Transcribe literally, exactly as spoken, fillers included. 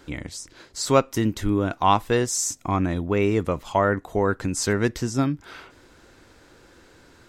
years. Swept into an office on a wave of hardcore conservatism,